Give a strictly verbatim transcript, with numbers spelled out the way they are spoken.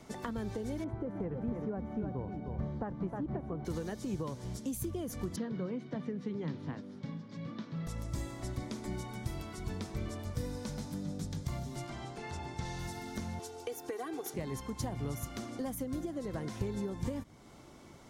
a mantener este servicio activo. Participa con tu donativo y sigue escuchando estas enseñanzas. Esperamos que al escucharlos, la semilla del Evangelio dé